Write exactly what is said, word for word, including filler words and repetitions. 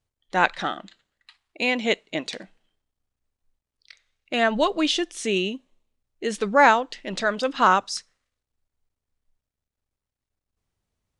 dot com and hit enter. And what we should see is the route in terms of hops